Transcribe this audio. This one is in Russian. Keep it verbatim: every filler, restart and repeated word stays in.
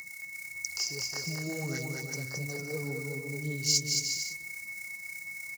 Как можно так на ровном месте?